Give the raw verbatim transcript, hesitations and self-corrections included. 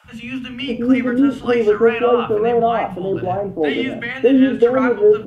He used a meat cleaver to slice the right off, and they blindfolded him. They used bandages to wrap up the